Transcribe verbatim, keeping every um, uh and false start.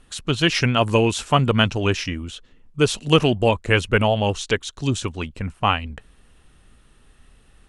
exposition of those fundamental issues, this little book has been almost exclusively confined.